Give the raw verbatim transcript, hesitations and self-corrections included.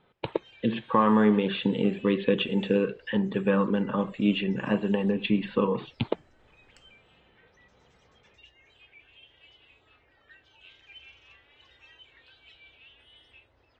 Its primary mission is research into and development of fusion as an energy source.